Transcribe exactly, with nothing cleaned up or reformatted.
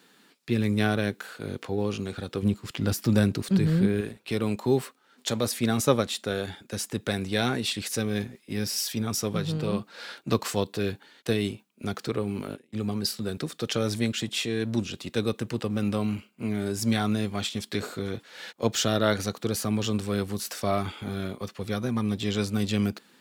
pielęgniarek, położnych, ratowników, czy dla studentów mhm. tych kierunków. Trzeba sfinansować te, te stypendia, jeśli chcemy je sfinansować mhm. do, do kwoty tej, na którą ilu mamy studentów, to trzeba zwiększyć budżet i tego typu to będą zmiany właśnie w tych obszarach, za które samorząd województwa odpowiada. Mam nadzieję, że znajdziemy